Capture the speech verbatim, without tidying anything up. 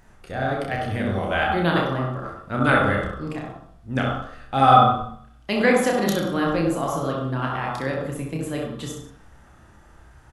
I, I can handle all that. You're not a glamper. I'm not a glamper. Okay. No. Um, and Greg's definition of glamping is also like not accurate because he thinks like just